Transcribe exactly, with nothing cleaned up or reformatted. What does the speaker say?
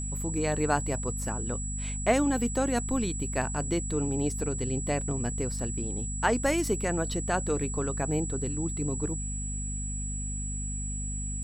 profughi arrivati a Pozzallo. È una vittoria politica, ha detto il ministro dell'Interno Matteo Salvini. Ai paesi che hanno accettato il ricollocamento dell'ultimo gruppo